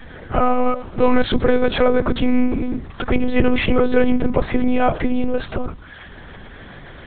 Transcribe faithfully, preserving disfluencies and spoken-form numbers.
a bylo mě super, začala jako tím takovým zjednodušeným rozdělením ten pasivní a aktivní investor.